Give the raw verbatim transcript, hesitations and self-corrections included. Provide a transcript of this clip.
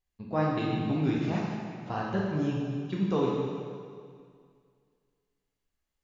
quan điểm của người khác, và tất nhiên, chúng tôi